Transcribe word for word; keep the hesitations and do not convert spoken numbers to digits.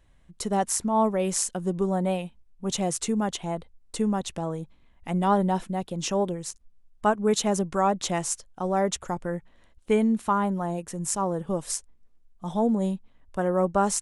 to that small race of the Boulonnais, which has too much head, too much belly, and not enough neck and shoulders, but which has a broad chest, a large crupper, thin, fine legs, and solid hoofs, a homely, but a robust,